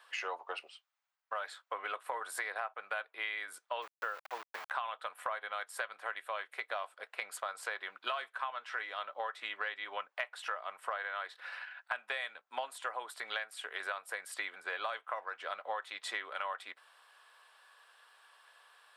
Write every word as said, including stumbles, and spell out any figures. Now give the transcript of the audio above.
Sure, over Christmas. Right, well, we look forward to see it happen. That is Ulster hosting Connacht on Friday night, seven thirty-five kickoff at Kingspan Stadium. Live commentary on R T Radio one Extra on Friday night. And then Munster hosting Leinster is on Saint Stephen's Day. Live coverage on R T two and R T